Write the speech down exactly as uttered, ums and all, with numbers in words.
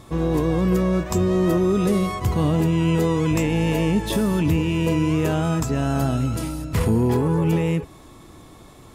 তুলে কল্লোলে চলিয়া যায় ফুলে